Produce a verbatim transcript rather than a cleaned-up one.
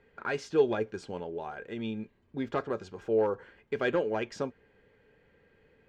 I still like this one a lot. I mean, we've talked about this before. If I don't like something,